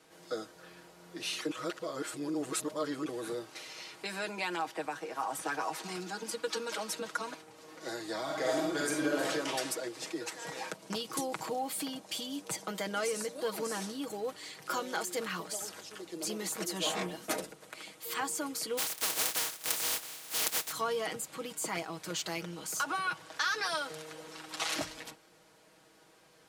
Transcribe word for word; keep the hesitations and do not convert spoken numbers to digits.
Ich bin halt bei iPhone und wusste mal ihre Dose. Wir würden gerne auf der Wache Ihre Aussage aufnehmen. Würden Sie bitte mit uns mitkommen? Äh, ja, gerne. Wenn Sie mir dann erklären, worum es eigentlich geht. Nico, Kofi, Pete und der neue Mitbewohner Miro kommen aus dem Haus. Sie müssen zur Schule. Fassungslos beobachten sie, wie der Betreuer ins Polizeiauto steigen muss. Aber, Anne!